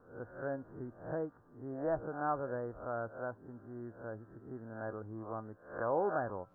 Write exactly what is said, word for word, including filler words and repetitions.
the French who take yet another day for Sébastien Due for his receiving the medal. He won the gold medal